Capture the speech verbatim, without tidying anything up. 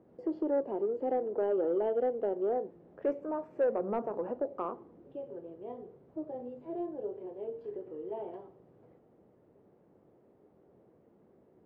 수시로 다른 사람과 연락을 한다면 크리스마스에 만나자고 해볼까? 이렇게 보내면 호감이 사랑으로 변할지도 몰라요.